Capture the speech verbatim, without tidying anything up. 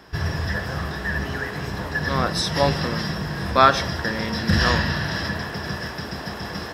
Oh, it spawned from a flash grenade, you know.